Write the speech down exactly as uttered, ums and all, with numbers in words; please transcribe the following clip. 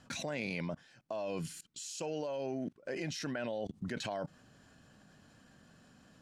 claim of solo uh, instrumental guitar